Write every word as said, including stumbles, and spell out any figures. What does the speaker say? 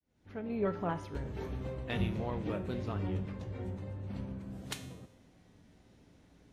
From New York classroom. Any more weapons on you?